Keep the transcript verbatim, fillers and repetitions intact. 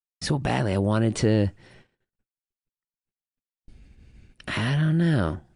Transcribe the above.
so badly. I wanted to, I don't know.